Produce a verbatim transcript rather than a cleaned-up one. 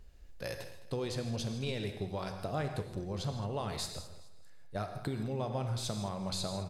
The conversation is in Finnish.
toi semmoisen mielikuvan, että aitopuu on samanlaista. Ja kyllä mulla vanhassa maailmassa on